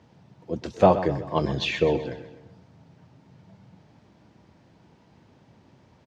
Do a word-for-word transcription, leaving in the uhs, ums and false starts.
with the falcon on his shoulder.